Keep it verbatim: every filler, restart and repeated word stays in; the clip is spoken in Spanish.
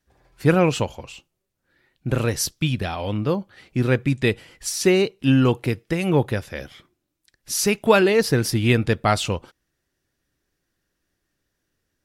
Cierra los ojos, respira hondo y repite: sé lo que tengo que hacer. Sé cuál es el siguiente paso.